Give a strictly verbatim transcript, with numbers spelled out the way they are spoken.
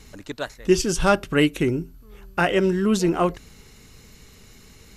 This is heartbreaking. I am losing out.